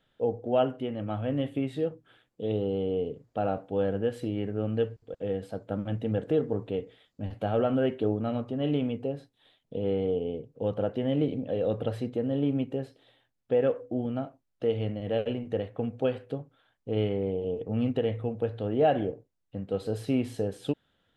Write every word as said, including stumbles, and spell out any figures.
o cuál tiene más beneficios eh, para poder decidir dónde eh, exactamente invertir, porque me estás hablando de que una no tiene límites, eh, otra tiene lim- eh, otra sí tiene límites, pero una te genera el interés compuesto, eh, un interés compuesto diario. Entonces, si se